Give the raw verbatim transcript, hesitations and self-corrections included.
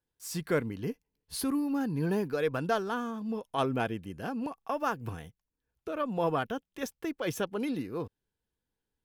सिकर्मीले सुरुमा निर्णय गरेभन्दा लामो अलमारी दिँदा म अवाक भएँ, तर मबाट त्यस्तै पैसा पनि लियो।